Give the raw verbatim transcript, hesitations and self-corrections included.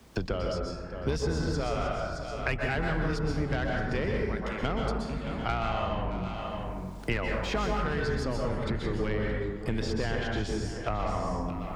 It does. This is, uh, I, I remember this movie back in the day when it came out. Um, you know, Sean carries himself in a particular way, and the Stash just, um,